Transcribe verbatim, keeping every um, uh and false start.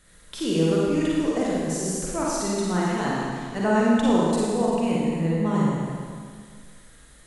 Key of a beautiful edifice is thrust into my hand, and I am told to walk in and admire.